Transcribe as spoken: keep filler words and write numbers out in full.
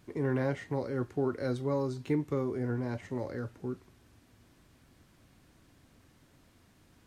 International Airport as well as Gimpo International Airport.